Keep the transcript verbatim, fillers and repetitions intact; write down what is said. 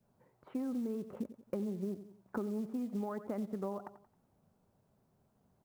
to make energy communities more tangible